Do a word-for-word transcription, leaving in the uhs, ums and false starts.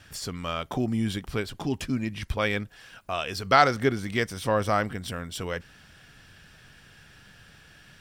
some uh, cool music, play some cool tunage playing. Uh, is about as good as it gets as far as I'm concerned. So I.